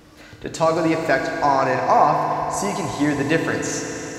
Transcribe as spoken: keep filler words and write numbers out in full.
to toggle the effect on and off so you can hear the difference.